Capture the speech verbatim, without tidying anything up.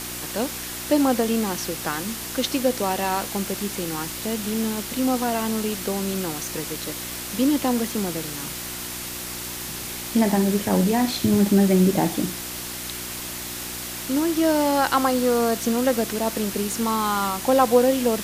pe Mădălina Sultan, câștigătoarea competiției noastre din primăvara anului două mii nouăsprezece. Bine te-am găsit, Mădălina! Bine te-am găsit, Claudia, și mulțumesc de invitație! Noi am mai ținut legătura prin prisma colaborărilor